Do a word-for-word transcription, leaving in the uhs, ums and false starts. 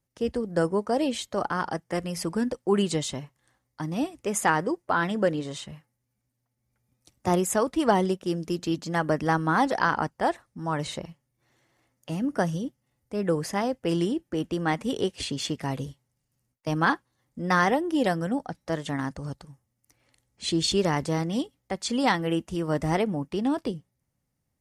કે તું દગો કરીશ તો આ અત્તરની સુગંધ ઉડી જશે અને તે સાદું પાણી બની જશે. તારી સૌથી વહાલી કિંમતી ચીજના બદલામાં જ આ અત્તર મળશે. એમ કહી તે ડોસાએ પેલી પેટીમાંથી એક શીશી કાઢી. તેમાં નારંગી રંગનું અત્તર જણાતું હતું. શીશી રાજાની ટચલી આંગળીથી વધારે મોટી નહોતી.